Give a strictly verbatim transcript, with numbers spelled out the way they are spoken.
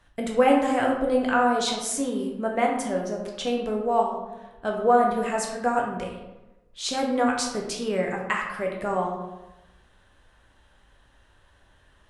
And when thy opening eyes shall see mementos of the chamber wall of one who has forgotten thee, shed not the tear of acrid gall.